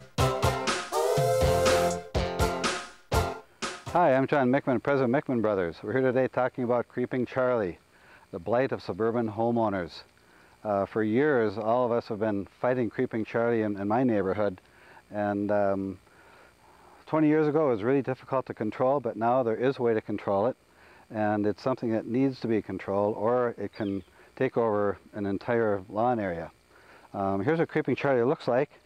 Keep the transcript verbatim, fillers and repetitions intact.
Hi, I'm John Mickman, President of Mickman Brothers. We're here today talking about Creeping Charlie, the blight of suburban homeowners. Uh, for years, all of us have been fighting Creeping Charlie in, in my neighborhood, and um, twenty years ago it was really difficult to control, but now there is a way to control it, and it's something that needs to be controlled, or it can take over an entire lawn area. Um, here's what Creeping Charlie looks like.